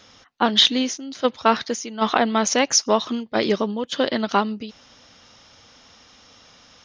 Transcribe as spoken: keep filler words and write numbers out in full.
Anschließend verbrachte sie noch einmal sechs Wochen bei ihrer Mutter in Rambi.